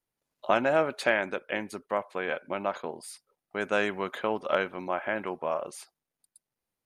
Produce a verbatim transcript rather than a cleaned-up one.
I now have a tan that ends abruptly at my knuckles, where they were curled over my handlebars.